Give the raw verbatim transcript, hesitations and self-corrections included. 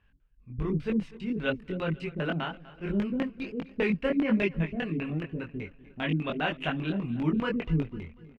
ब्रुसेल्सची रस्त्यावरची कला रंगांची एक चैतन्यमय छटा निर्माण करते आणि मला चांगल्या मूडमध्ये ठेवते.